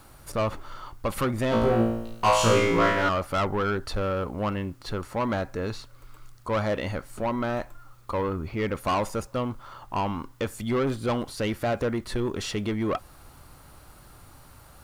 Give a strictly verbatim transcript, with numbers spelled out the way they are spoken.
stuff. But for example, I'll show you right now. If I were to wanting to format this, go ahead and hit format. Go here to file system. Um, if yours don't say FAT thirty-two, it should give you